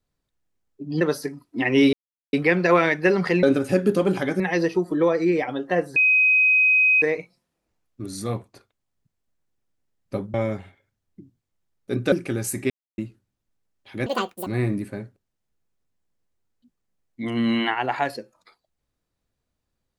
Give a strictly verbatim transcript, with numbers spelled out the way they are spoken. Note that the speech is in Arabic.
لا بس يعني جامده قوي، ده اللي مخليني انت بتحب طب الحاجات انا عايز اشوف اللي هو ايه عملتها ازاي. بالظبط. طب آه، انت الكلاسيكيه دي، الحاجات بتاعت زمان دي، فاهم؟ مم، على حسب.